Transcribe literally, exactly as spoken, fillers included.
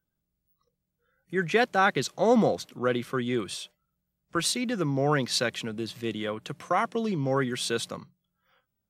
Your jet dock is almost ready for use. Proceed to the mooring section of this video to properly moor your system.